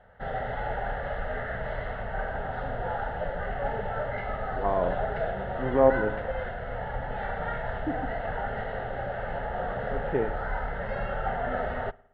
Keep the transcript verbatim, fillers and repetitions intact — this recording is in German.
Wow. Unglaublich. Okay.